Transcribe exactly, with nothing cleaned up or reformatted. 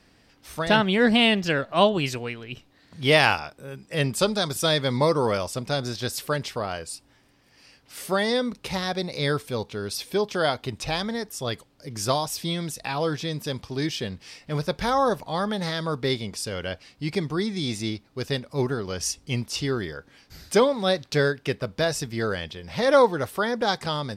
Fran- Tom, your hands are always oily. Yeah, and sometimes it's not even motor oil. Sometimes it's just French fries. Fram cabin air filters filter out contaminants like exhaust fumes, allergens, and pollution. And with the power of Arm and Hammer baking soda, you can breathe easy with an odorless interior. Don't let dirt get the best of your engine. Head over to Fram dot com and